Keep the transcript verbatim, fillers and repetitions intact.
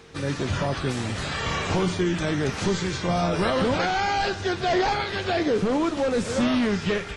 Nigga fucking pussy, nigga, pussy slide. Who would want to see you get